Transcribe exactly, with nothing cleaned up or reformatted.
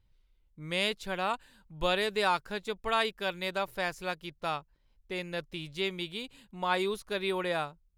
में छड़ा ब'रे दे आखर च पढ़ाई करने दा फैसला कीता ते नतीजें मिगी मायूस करी ओड़ेआ।